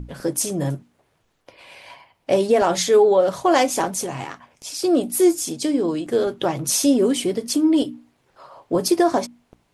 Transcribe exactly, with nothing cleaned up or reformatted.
和技能。哎，叶老师，我后来想起来啊，其实你自己就有一个短期游学的经历，我记得好像